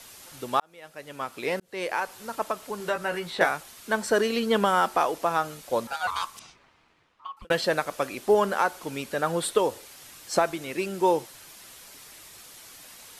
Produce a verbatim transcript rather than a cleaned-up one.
Dumami ang kanyang mga kliyente at nakapagpundar na rin siya ng sarili niya mga paupahang kontra. Na siya nakapag-ipon at kumita ng husto. Sabi ni Ringo,